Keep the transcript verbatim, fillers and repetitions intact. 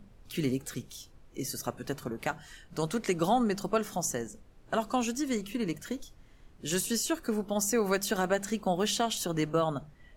véhicule électrique. Et ce sera peut-être le cas dans toutes les grandes métropoles françaises. Alors quand je dis véhicule électrique, je suis sûre que vous pensez aux voitures à batterie qu'on recharge sur des bornes,